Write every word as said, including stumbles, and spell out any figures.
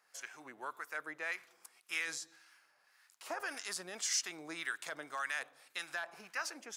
who we work with every day, is Kevin is an interesting leader, Kevin Garnett, in that he doesn't just